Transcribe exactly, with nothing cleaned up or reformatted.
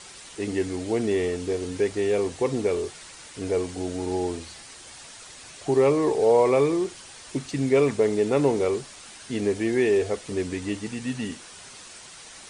e ngel woni e nder mbegeyal godngal ngal googu rose. Kural oolal puccingal bange nanongal ina rewe hakkunde mbegeji ɗiɗi ɗi.